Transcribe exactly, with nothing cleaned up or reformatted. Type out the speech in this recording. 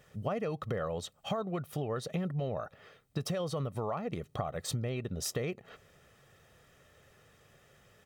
white oak barrels, hardwood floors, and more. Details on the variety of products made in the state